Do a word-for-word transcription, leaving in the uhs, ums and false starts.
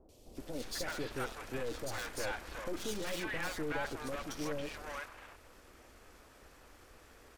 You kind of stuck with it really fast. So hopefully you have your back rate up as much as you want.